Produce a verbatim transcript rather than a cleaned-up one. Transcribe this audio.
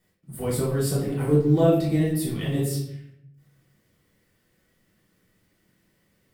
Voiceover is something I would love to get into, and it's